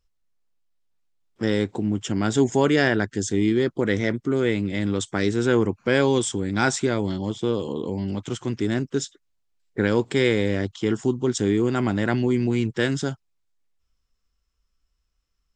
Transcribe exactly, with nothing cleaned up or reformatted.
eh, con mucha más euforia de la que se vive, por ejemplo, en, en los países europeos o en Asia o en, oso- o en otros continentes. Creo que aquí el fútbol se vive de una manera muy, muy intensa.